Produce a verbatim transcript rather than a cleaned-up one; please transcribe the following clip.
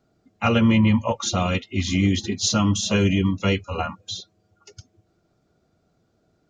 Aluminium oxide is used in some sodium vapor lamps.